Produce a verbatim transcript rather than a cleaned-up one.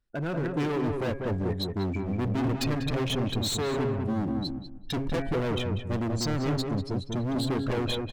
Another ill effect of the exclusion would be the temptation to sordid views, to peculation, and in some instances to usurpation.